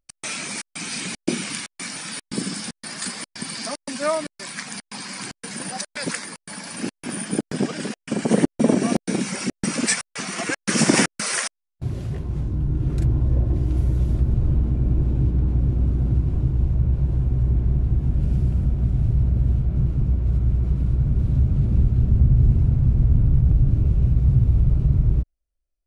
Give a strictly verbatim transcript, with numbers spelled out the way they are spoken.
Tamam, devam edin.